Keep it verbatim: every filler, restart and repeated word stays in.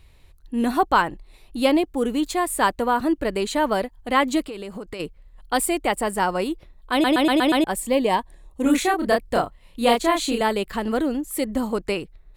नहपान याने पूर्वीच्या सातवाहन प्रदेशावर राज्य केले होते, असे त्याचा जावई आणि असलेल्या ऋषभदत्त याच्या शिलालेखांवरून सिद्ध होते.